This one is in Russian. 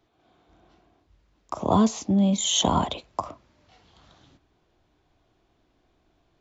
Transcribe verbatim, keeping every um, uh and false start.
классный шарик